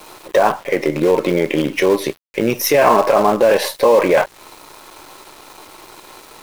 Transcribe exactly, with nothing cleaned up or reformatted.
e degli ordini religiosi iniziarono a tramandare storia